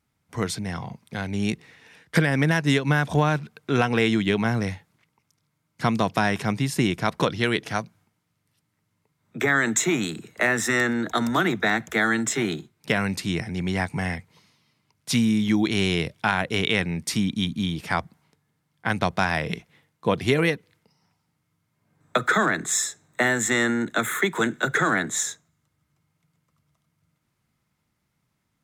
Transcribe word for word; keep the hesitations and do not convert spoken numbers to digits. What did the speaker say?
personnel อันนี้คะแนนไม่น่าจะเยอะมากเพราะว่าลังเลอยู่เยอะมากเลยคำต่อไปคำที่สี่ครับกด hear it ครับ guarantee as in a money back guarantee guarantee อันนี้ไม่ยากมาก G U A R A N T E E ครับอันต่อไปกด hear it occurrence as in a frequent occurrence